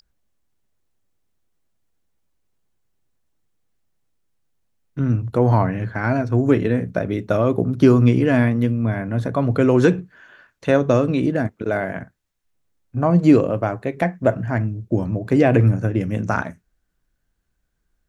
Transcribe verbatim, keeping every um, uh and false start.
Ừ, câu hỏi này khá là thú vị đấy, tại vì tớ cũng chưa nghĩ ra nhưng mà nó sẽ có một cái logic. Theo tớ nghĩ rằng là nó dựa vào cái cách vận hành của một cái gia đình ở thời điểm hiện tại.